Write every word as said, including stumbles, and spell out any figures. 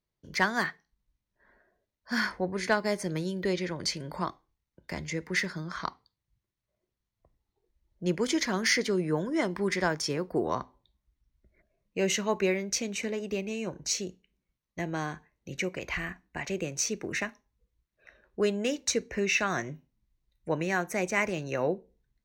紧张啊啊，我不知道该怎么应对这种情况，感觉不是很好。你不去尝试就永远不知道结果。有时候别人欠缺了一点点勇气，那么你就给他把这点气补上。We need to push on. 我们要再加点油。